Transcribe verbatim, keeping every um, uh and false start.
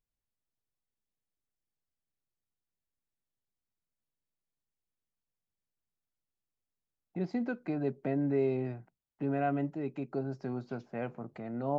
Yo siento que depende primeramente de qué cosas te gusta hacer, porque no